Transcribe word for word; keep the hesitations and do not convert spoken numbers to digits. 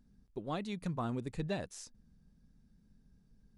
But why do you combine with the cadets?